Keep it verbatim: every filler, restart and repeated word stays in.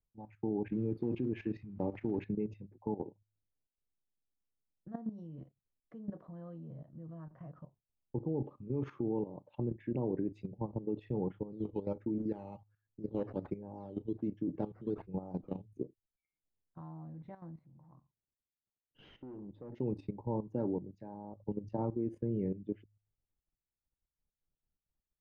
妈说我是因为做这个事情导致我身边钱不够了。那你跟你的朋友也没有办法开口。我跟我朋友说了，他们知道我这个情况，他们都劝我说你以后要注意啊，你以后要小心啊，以后自己注意当心就行了，这样子。哦，有这样的情况。是，你知道这种情况在我们家，我们家规森严，就是